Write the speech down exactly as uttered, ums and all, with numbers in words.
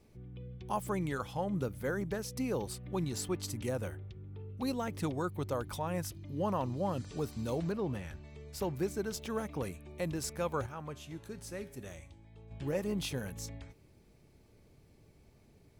offering your home the very best deals when you switch together. We like to work with our clients one-on-one with no middleman, so visit us directly and discover how much you could save today. Red Insurance.